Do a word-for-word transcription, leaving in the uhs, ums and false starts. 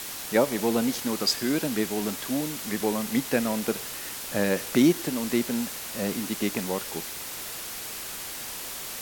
Ja, wir wollen nicht nur das hören, wir wollen tun, wir wollen miteinander äh, beten und eben äh, in die Gegenwart Gottes.